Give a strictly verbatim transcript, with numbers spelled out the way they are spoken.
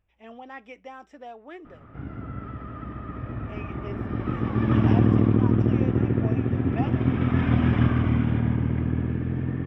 And when I get down to that window, it, it's, it's not cleared up or even better.